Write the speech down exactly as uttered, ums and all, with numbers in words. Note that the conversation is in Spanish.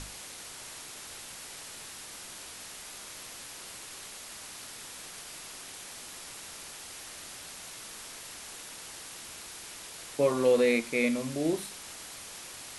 Por lo de que en un bus